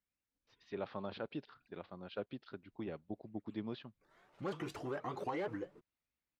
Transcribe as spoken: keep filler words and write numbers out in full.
C'est la fin d'un chapitre. C'est la fin d'un chapitre. Du coup, il y a beaucoup, beaucoup d'émotions. Moi, ce que je trouvais incroyable,